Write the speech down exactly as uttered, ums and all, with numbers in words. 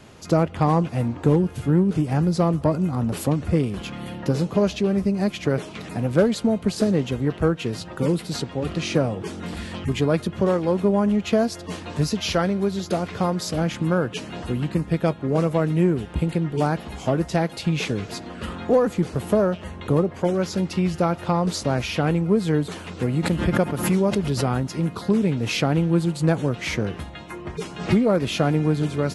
dot com and go through the Amazon button on the front page. It doesn't cost you anything extra, and a very small percentage of your purchase goes to support the show. Would you like to put our logo on your chest? Visit shining wizards dot com slash merch, where you can pick up one of our new pink and black Heart Attack t-shirts. Or if you prefer, go to pro wrestling tees dot com slash shining wizards, where you can pick up a few other designs, including the Shining Wizards Network shirt. We are the Shining Wizards Wrestling